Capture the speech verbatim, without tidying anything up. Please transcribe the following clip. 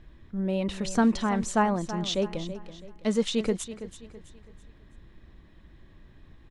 remained for some time silent and shaken, as if she could